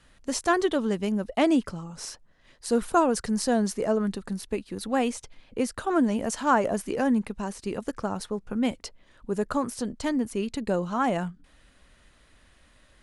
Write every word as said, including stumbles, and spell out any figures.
The standard of living of any class, so far as concerns the element of conspicuous waste, is commonly as high as the earning capacity of the class will permit, with a constant tendency to go higher.